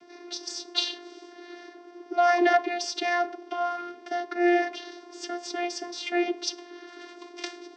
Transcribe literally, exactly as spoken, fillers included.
Just line up your stamp on the grid so it's nice and straight.